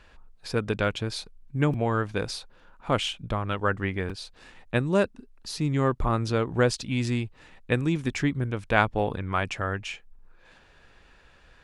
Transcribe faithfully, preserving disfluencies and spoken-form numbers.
said the Duchess. "No more of this. Hush, Donna Rodriguez, and let Signor Panza rest easy, and leave the treatment of Dapple in my charge."